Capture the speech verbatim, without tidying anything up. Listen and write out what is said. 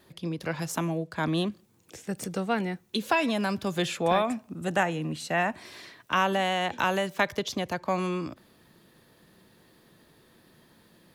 takimi trochę samoukami. Zdecydowanie. I fajnie nam to wyszło, tak. Wydaje mi się, ale, ale faktycznie taką